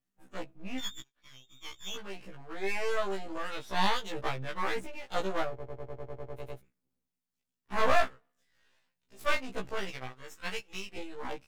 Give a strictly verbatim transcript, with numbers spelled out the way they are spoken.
like music, the only way you can really learn a song is by memorizing it, otherwise. However, despite me complaining about this, and I think maybe like